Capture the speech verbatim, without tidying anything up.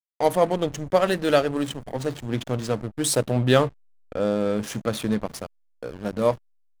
Enfin bon, donc tu me parlais de la Révolution française, tu voulais que je t'en dise un peu plus, ça tombe bien. Euh, je suis passionné par ça. Euh, j'adore.